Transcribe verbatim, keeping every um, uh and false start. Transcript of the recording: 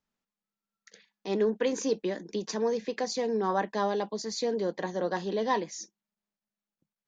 En un principio, dicha modificación no abarcaba la posesión de otras drogas ilegales.